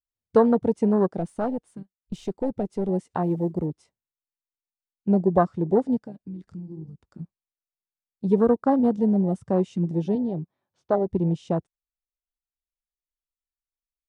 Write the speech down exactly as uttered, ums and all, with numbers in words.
Томно протянула красавица и щекой потерлась о его грудь. На губах любовника мелькнула улыбка. Его рука медленным ласкающим движением стала перемещаться